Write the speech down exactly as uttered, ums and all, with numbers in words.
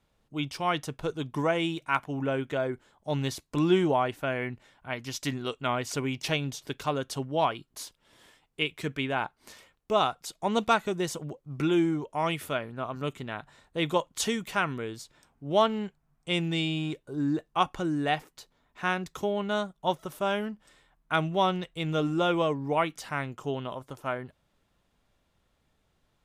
We tried to put the grey Apple logo on this blue iPhone, and it just didn't look nice, so we changed the colour to white. It could be that. But on the back of this blue iPhone that I'm looking at, they've got two cameras. One in the upper left-hand corner of the phone, and one in the lower right-hand corner of the phone.